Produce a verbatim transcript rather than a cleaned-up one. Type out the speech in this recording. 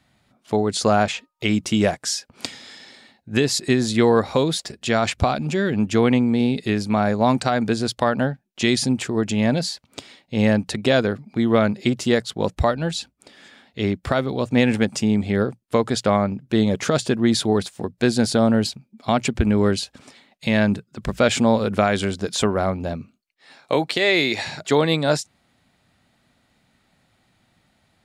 forward slash ATX. This is your host, Josh Pottinger, and joining me is my longtime business partner, Jason Georgianis, and together we run A T X Wealth Partners, a private wealth management team here focused on being a trusted resource for business owners, entrepreneurs, and the professional advisors that surround them. Okay, joining us